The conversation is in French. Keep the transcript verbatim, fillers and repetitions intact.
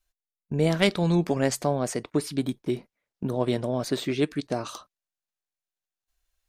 Mais arrêtons-nous pour l'instant à cette possibilité, nous reviendrons à ce sujet plus tard.